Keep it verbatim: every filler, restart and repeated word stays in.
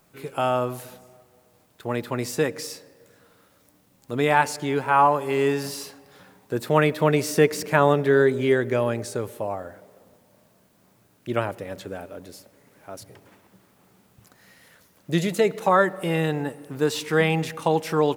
Of twenty twenty-six. Let me ask you, how is the twenty twenty-six calendar year going so far? You don't have to answer that, I'm just asking. Did you take part in the strange cultural